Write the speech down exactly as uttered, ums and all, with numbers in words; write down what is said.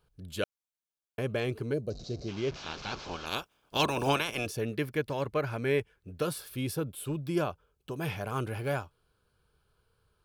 जब मैंने बैंक में बच्चे के लिए खाता खोला और उन्होंने इंसेंटिव के तौर पर हमें दस फीसद सूद दिया तो मैं हैरान रह गया।